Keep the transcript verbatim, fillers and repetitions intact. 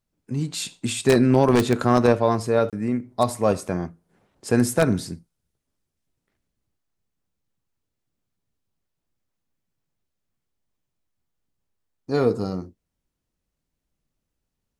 Hiç işte Norveç'e, Kanada'ya falan seyahat edeyim asla istemem. Sen ister misin? Evet abi.